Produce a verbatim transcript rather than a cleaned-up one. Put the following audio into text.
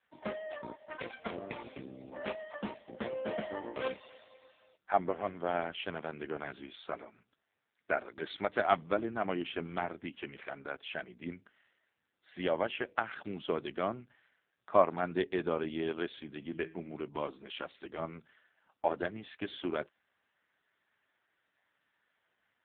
همراهان و شنوندگان عزیز سلام. در قسمت اول نمایش مردی که میخندد شنیدیم سیاوش اخموزادگان، کارمند اداره رسیدگی به امور بازنشستگان، آدمی است که صورت